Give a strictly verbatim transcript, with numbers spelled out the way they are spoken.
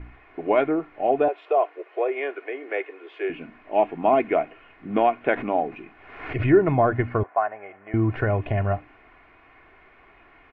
The weather, all that stuff will play into me making a decision off of my gut, not technology. If you're in the market for finding a new trail camera,